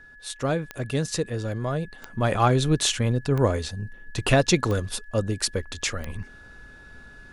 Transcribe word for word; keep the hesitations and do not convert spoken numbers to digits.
Strive against it as I might, my eyes would strain at the horizon to catch a glimpse of the expected train.